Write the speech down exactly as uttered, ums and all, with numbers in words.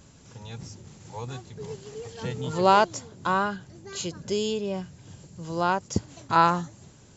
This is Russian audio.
влад а четыре влад а